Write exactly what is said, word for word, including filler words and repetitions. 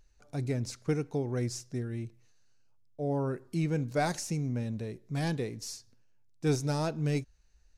against critical race theory or even vaccine mandate, mandates does not make